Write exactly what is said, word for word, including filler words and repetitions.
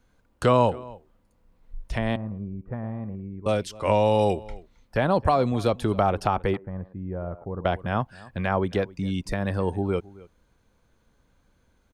Go. Tanny, Tanny, let's go. Tannehill probably moves up to about a top eight fantasy uh, quarterback now. And now we get the Tannehill Julio.